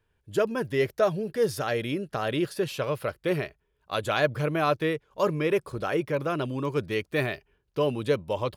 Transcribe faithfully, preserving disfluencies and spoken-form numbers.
جب میں دیکھتا ہوں کہ زائرین تاریخ سے شغف رکھتے ہیں، عجائب گھر میں آتے اور میرے کھدائی کردہ نمونوں کو دیکھتے ہیں تو مجھے بہت